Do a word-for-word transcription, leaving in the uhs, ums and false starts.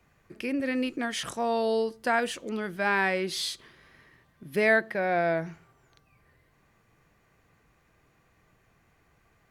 Kinderen niet naar school, thuisonderwijs, werken.